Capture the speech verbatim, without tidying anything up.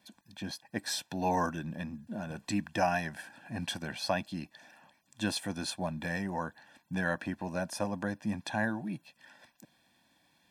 just explored and, and uh, a deep dive into their psyche just for this one day, or there are people that celebrate the entire week.